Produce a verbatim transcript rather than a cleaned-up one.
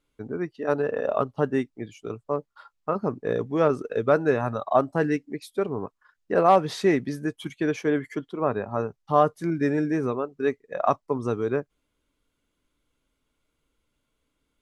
Dedi ki yani e, Antalya'ya gitmeyi düşünüyorum falan. Kankam e, bu yaz e, ben de hani Antalya'ya gitmek istiyorum ama yani abi şey bizde Türkiye'de şöyle bir kültür var ya hani tatil denildiği zaman direkt e, aklımıza böyle